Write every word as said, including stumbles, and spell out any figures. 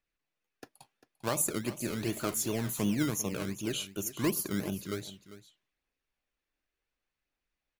Was ergibt die Integration von minus unendlich bis plus unendlich?